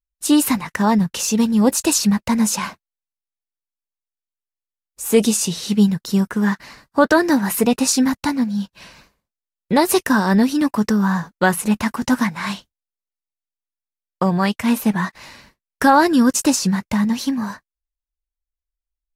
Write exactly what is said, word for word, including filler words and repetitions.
小さな川の岸辺に落ちてしまったのじゃ。過ぎし日々の記憶はほとんど忘れてしまったのに、なぜかあの日のことは忘れたことがない。思い返せば、川に落ちてしまったあの日も、